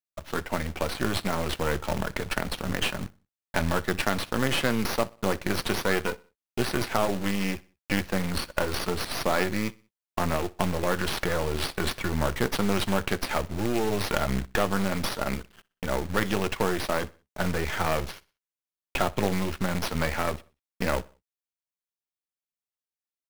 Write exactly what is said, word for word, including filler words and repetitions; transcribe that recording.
for twenty plus years now is what I call market transformation. And market transformation like is to say that this is how we do things as a society on a on the largest scale is, is through markets, and those markets have rules and governance and you know regulatory side, and they have capital movements, and they have you know